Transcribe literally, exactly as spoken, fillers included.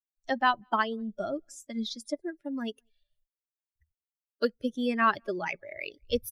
about buying books that is just different from like like picking it out at the library. It's